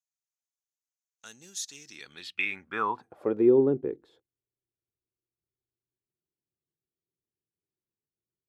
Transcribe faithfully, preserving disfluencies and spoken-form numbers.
A new stadium is being built for the Olympics.